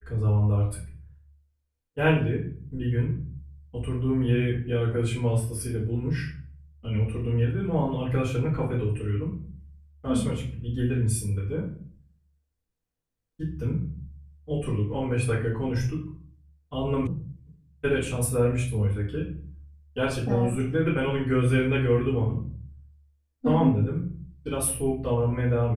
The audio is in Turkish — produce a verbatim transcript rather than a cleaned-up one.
yakın zamanda artık. Geldi bir gün, oturduğum yeri bir arkadaşım vasıtasıyla bulmuş. Hani oturduğum yeri dedim, o an arkadaşlarımla kafede oturuyordum. Karşıma çıktı, bir gelir misin dedi. Gittim, oturduk, on beş dakika konuştuk. Anlamadım. Evet, şans vermiştim oysa ki. Gerçekten evet. Özür diledi, ben onun gözlerinde gördüm onu. Tamam dedim, biraz soğuk davranmaya devam